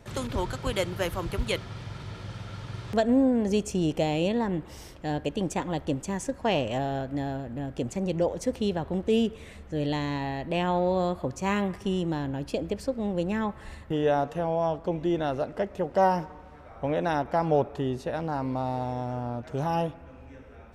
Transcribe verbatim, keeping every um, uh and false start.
tuân thủ các quy định về phòng chống dịch. Vẫn duy trì cái làm cái tình trạng là kiểm tra sức khỏe, kiểm tra nhiệt độ trước khi vào công ty, rồi là đeo khẩu trang khi mà nói chuyện tiếp xúc với nhau. Thì theo công ty là giãn cách theo ca, có nghĩa là ca một thì sẽ làm thứ hai,